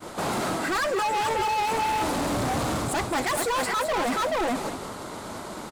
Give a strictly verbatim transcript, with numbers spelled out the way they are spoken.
Hallo! Sag mal ganz laut Hallo, Hallo!